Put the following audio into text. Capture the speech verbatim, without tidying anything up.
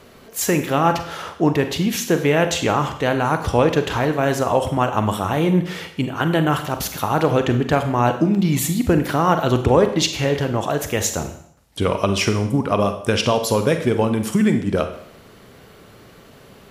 zehn Grad und der tiefste Wert, ja, der lag heute teilweise auch mal am Rhein. In Andernach gab es gerade heute Mittag mal um die sieben Grad, also deutlich kälter noch als gestern. Ja, alles schön und gut, aber der Staub soll weg, wir wollen den Frühling wieder.